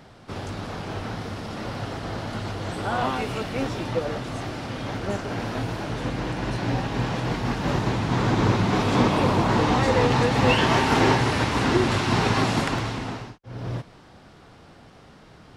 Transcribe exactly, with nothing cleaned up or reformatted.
Ah, che potessi quello.